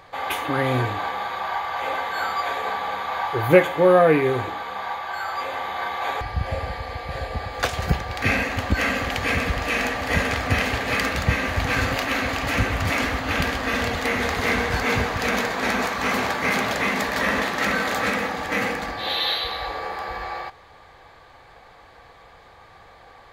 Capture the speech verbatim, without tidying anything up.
Green. Vic, where are you?